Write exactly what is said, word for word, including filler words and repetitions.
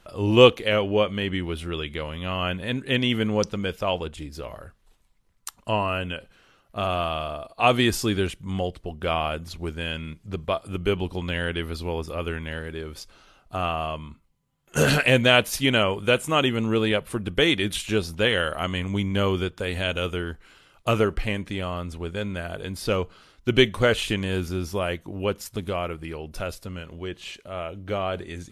look at what maybe was really going on, and, and even what the mythologies are. On uh, obviously, there's multiple gods within the the biblical narrative as well as other narratives, um, and that's you know that's not even really up for debate. It's just there. I mean, we know that they had other other pantheons within that, and so the big question is is like, what's the God of the Old Testament? Which uh, God is